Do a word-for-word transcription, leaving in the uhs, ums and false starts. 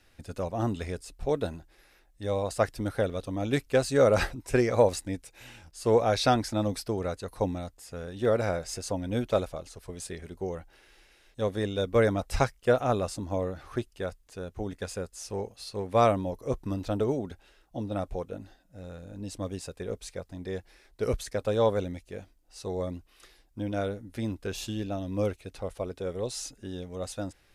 av Andlighetspodden. Jag har sagt till mig själv att om jag lyckas göra tre avsnitt så är chanserna nog stora att jag kommer att göra det här säsongen ut i alla fall, så får vi se hur det går. Jag vill börja med att tacka alla som har skickat på olika sätt så, så varma och uppmuntrande ord om den här podden. Eh, ni som har visat er uppskattning, det, det uppskattar jag väldigt mycket. Så nu när vinterkylan och mörkret har fallit över oss i våra svenska